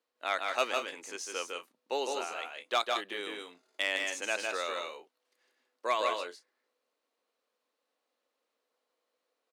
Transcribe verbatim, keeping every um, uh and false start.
Our, Our coven, coven consists of Bullseye, Bullseye Doctor, Doctor Doom, and, and Sinestro. Sinestro. Brawlers. Brawlers.